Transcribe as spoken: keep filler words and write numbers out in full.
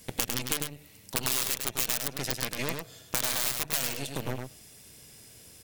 que permiten como recuperar lo que se perdió para la época de ellos, pues no.